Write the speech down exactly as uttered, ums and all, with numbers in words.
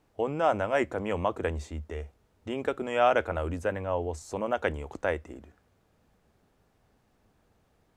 女は長い髪を枕に敷いて、輪郭の柔らかなうりざね顔をその中に横たえている。